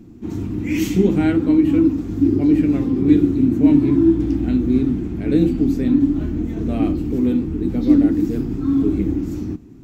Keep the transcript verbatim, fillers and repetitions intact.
Through higher commission, commissioner, we will inform him and we will arrange to send the stolen recovered article to him.